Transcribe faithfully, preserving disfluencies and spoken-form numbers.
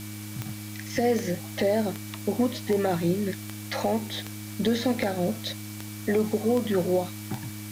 seize TER route des Marines, trente, deux cent quarante, Le Gros-du-Roi.